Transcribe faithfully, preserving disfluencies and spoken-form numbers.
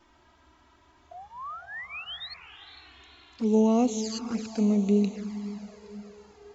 луаз автомобиль